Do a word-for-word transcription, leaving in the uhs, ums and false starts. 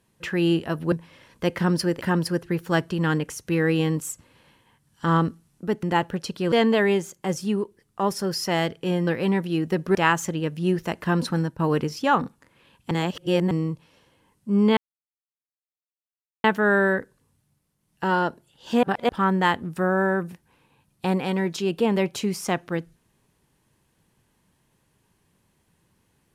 tree of wisdom that comes with comes with reflecting on experience. Um, but in that particular, then there is, as you also said in their interview, the audacity of youth that comes when the poet is young, and again, never uh, hit upon that verve and energy. Again, they're two separate